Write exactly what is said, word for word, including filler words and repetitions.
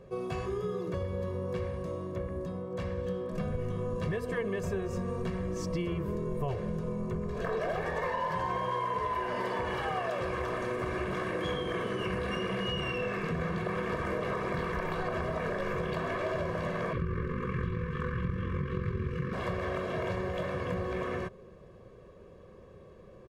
Mister and Missus Steve Vogt.